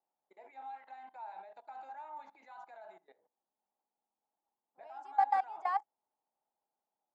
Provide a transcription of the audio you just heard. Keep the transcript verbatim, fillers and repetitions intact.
ये भी हमारे टाइम का है। मैं तो कह तो रहा हूँ इसकी जांच करा दीजिए। बताइए जांच